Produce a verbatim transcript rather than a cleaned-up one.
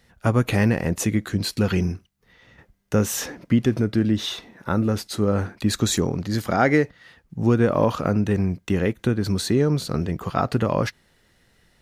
aber keine einzige Künstlerin. Das bietet natürlich Anlass zur Diskussion. Diese Frage wurde auch an den Direktor des Museums, an den Kurator der Ausstellung